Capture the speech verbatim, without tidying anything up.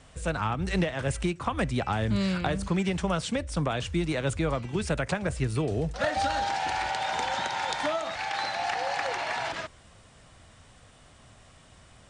Gestern Abend in der R S G Comedy Alm. Hm. Als Comedian Thomas Schmidt zum Beispiel die R S G-Hörer begrüßt hat, da klang das hier so.